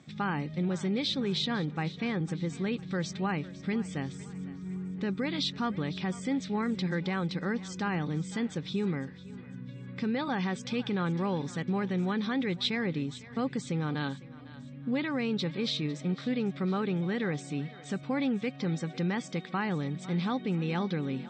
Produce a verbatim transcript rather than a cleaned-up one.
five and was initially shunned by fans of his late first wife, Princess. The British public has since warmed to her down-to-earth style and sense of humor. Camilla has taken on roles at more than one hundred charities, focusing on a wide range of issues including promoting literacy, supporting victims of domestic violence and helping the elderly.